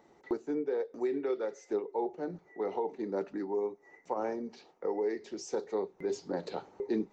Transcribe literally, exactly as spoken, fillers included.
Within the window that's still open, we're hoping that we will find a way to settle this matter. In